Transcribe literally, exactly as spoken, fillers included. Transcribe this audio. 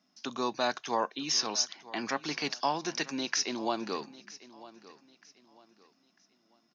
to go back to our easels and replicate all the techniques in one go.